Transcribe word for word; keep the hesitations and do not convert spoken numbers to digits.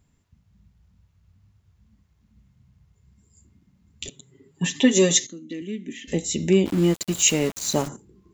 а что делать когда любишь а тебе не отвечает сам